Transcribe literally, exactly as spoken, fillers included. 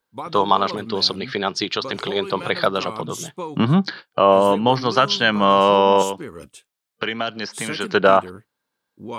do manažmentu osobných financií, čo s tým klientom prechádzaš a podobne. Uh-huh. Uh, možno začnem uh, primárne s tým, že teda